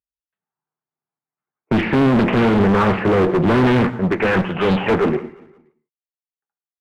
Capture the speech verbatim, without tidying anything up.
He soon became an isolated loner and began to drink heavily.